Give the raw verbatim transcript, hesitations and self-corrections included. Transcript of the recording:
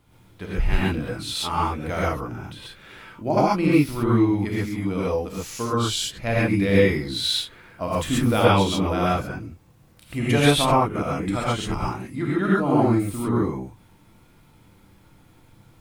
dependence on government. Walk me through, if you will, the first heady days of two thousand eleven. You just talked about it, you touched upon it. You're going through